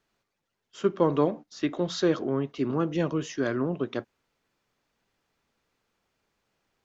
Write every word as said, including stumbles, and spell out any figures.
Cependant, ses concerts ont été moins bien reçus à Londres qu'à Paris.